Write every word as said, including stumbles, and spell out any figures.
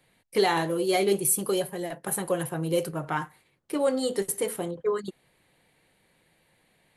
Claro, y ahí el veinticinco ya fala- pasan con la familia de tu papá. Qué bonito, Stephanie, qué bonito.